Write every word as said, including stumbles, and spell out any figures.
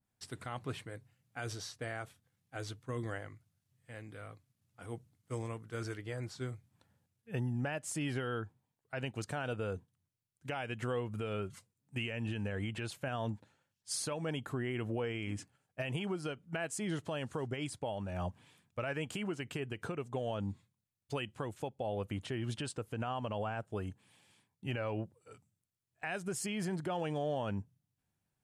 accomplishment as a staff, as a program. And uh, I hope Villanova does it again soon. And Matt Caesar, I think, was kind of the guy that drove the the engine there. He just found so many creative ways. And he was a Matt Caesar's playing pro baseball now, but I think he was a kid that could have gone played pro football if he he was just a phenomenal athlete. You know, as the season's going on,